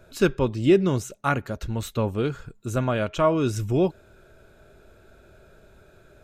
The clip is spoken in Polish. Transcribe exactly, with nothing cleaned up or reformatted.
Pod jedną z arkad mostowych zamajaczały zwłoki